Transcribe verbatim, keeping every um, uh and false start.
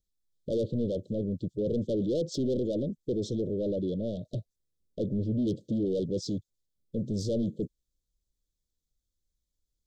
vaya a generar como algún tipo de rentabilidad. Sí lo regalan, pero se lo regalarían a, a algún directivo o algo así. Entonces a mí